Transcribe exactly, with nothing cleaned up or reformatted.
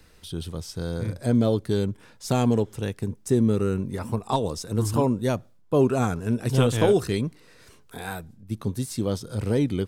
Dus was uh, hmm. en melken, samen optrekken, timmeren, ja, gewoon alles. En dat is mm-hmm. gewoon, ja, poot aan. En als je ja, naar school ja. ging, ja, die conditie was redelijk.